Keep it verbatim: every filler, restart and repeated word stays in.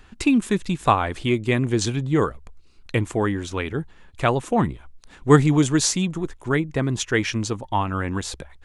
eighteen fifty-five, he again visited Europe, and four years later, California, where he was received with great demonstrations of honor and respect.